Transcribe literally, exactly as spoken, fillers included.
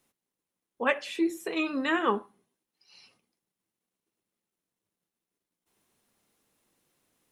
What's she saying now?